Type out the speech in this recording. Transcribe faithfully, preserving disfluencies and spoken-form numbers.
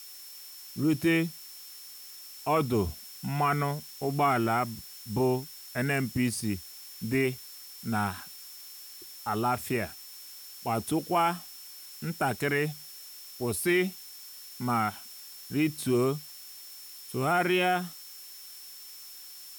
rute ọdụ mmanụ ụgbọala bụ N N P C dị na Alafia, kpatụkwa ntakịrị, kwụsị ma rituo, tụgharịa